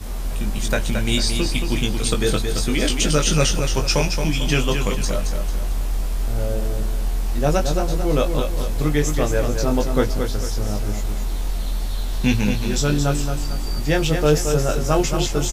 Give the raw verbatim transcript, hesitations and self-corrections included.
w takim miejscu i później to sobie rozpisujesz, czy zaczynasz od początku i idziesz do końca? Ja zaczynam w ogóle od, od drugiej strony, ja zaczynam od końca przez scenariusz. Jeżeli na, wiem, że to jest, załóżmy, że to jest